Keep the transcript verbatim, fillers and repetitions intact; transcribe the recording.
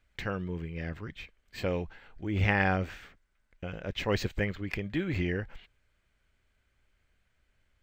term moving average. So we have a choice of things we can do here.